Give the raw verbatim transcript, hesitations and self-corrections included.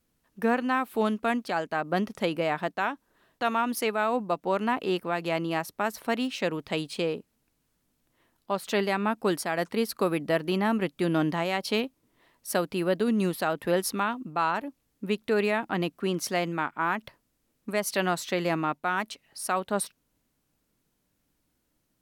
ઘરના ફોન પણ ચાલતા બંધ થઈ ગયા હતા. તમામ સેવાઓ બપોરના એક વાગ્યાની આસપાસ ફરી શરૂ થઈ છે. ઓસ્ટ્રેલિયામાં કુલ સાડત્રીસ કોવિડ દર્દીના મૃત્યુ નોંધાયા છે. સૌથી વધુ ન્યૂ સાઉથ વેલ્સમાં બાર, વિક્ટોરિયા અને ક્વીન્સલેન્ડમાં આઠ, વેસ્ટર્ન ઓસ્ટ્રેલિયામાં પાંચ, સાઉથ